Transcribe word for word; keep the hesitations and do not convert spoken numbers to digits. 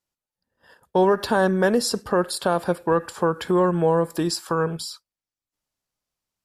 Over time, many support staff have worked for two or more of these firms.